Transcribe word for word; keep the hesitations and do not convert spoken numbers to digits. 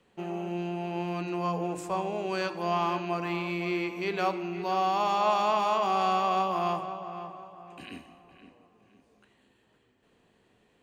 وأفوض أمري إلى الله